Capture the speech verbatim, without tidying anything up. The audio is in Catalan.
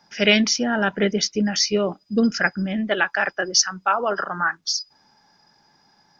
referència a la predestinació d'un fragment de la carta de Sant Pau als romans.